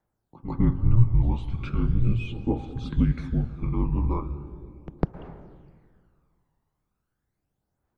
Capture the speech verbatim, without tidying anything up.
Quillian was the terminus of the Sleaford Peninsula Line.